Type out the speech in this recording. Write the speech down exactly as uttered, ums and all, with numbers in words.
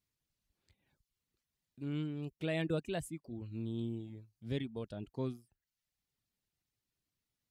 Mm, client wa kila siku ni very important cause